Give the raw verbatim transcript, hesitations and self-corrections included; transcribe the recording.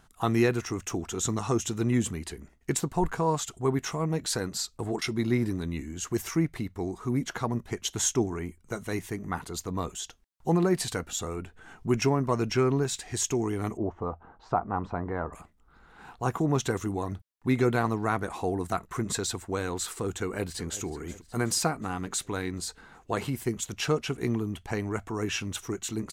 I'm the editor of Tortoise and the host of The News Meeting. It's the podcast where we try and make sense of what should be leading the news with three people who each come and pitch the story that they think matters the most. On the latest episode, we're joined by the journalist, historian and author Satnam Sanghera. Like almost everyone, we go down the rabbit hole of that Princess of Wales photo editing story, and then Satnam explains why he thinks the Church of England paying reparations for its links